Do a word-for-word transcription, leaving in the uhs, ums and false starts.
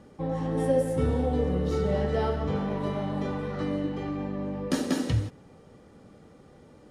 заснули вже давно.